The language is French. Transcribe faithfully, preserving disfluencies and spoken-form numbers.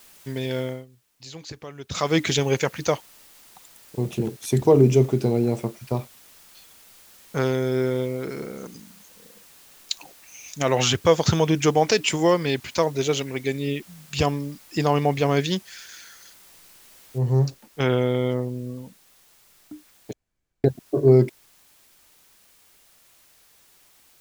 Mais euh, disons que c'est pas le travail que j'aimerais faire plus tard. Ok. C'est quoi le job que tu aimerais bien faire plus tard? Euh... Alors, j'ai pas forcément de job en tête, tu vois, mais plus tard, déjà, j'aimerais gagner bien, énormément bien ma vie. Mhm. Euh, Euh,